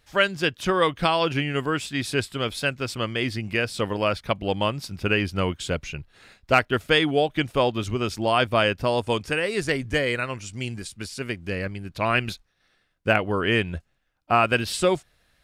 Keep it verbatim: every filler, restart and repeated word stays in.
Friends at Touro College and University System have sent us some amazing guests over the last couple of months, and today's no exception. Doctor Faye Wolkenfeld is with us live via telephone. Today is a day, and I don't just mean the specific day, I mean the times that we're in, uh, that is so